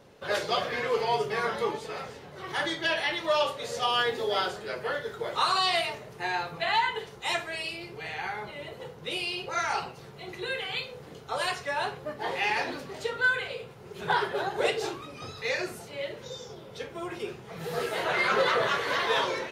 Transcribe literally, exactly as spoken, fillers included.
It has nothing to do with all the bear and moose. Have you been anywhere else besides Alaska? Very good question. I have been everywhere in the world, including Alaska and Djibouti, which is in Djibouti.